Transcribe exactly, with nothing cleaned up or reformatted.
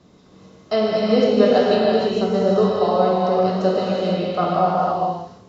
and in this period I think this is something to look forward to and something we can be proud of